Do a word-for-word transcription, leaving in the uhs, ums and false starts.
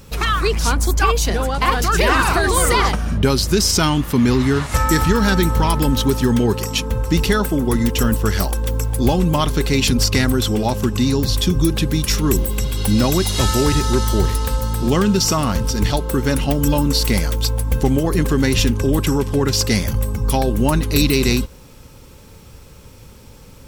Free consultation at Jasper Set. Does this sound familiar? If you're having problems with your mortgage, be careful where you turn for help. Loan modification scammers will offer deals too good to be true. Know it, avoid it, report it. Learn the signs and help prevent home loan scams. For more information or to report a scam, call one eight eight eight